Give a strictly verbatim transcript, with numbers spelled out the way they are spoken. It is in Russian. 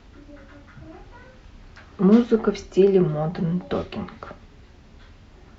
музыка в стиле модерн токинг